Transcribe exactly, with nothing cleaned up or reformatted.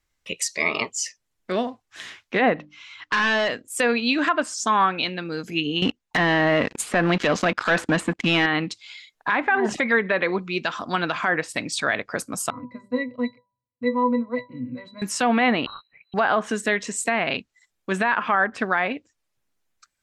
experience. Cool. Good. Uh, so you have a song in the movie, uh, Suddenly Feels Like Christmas at the end. I've always figured that it would be the one of the hardest things to write a Christmas song because they like they've all been written. There's been so many. What else is there to say? Was that hard to write?